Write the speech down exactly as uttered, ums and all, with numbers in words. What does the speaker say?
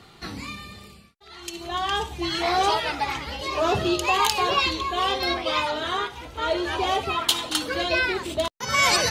Rosita, Kartika, Nurmala, Aisyah sama Ija itu sudah.